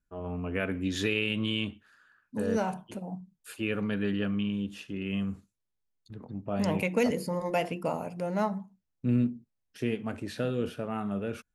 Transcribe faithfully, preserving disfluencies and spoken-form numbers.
no? Magari disegni, eh, Esatto. firme degli amici, dei compagni di Anche quelli classe. sono un bel ricordo, no? Mm, sì, ma chissà dove saranno adesso.